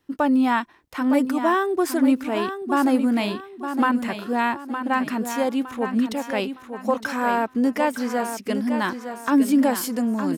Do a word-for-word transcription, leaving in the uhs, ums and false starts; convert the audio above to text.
कम्पानिया थांनाय गोबां बोसोरनिफ्राय बानायबोनाय मानथाखोआ रांखान्थियारि फ्रडनि थाखाय हरखाबनो गाज्रि जासिगोन होन्ना आं जिंगा सिदोंमोन।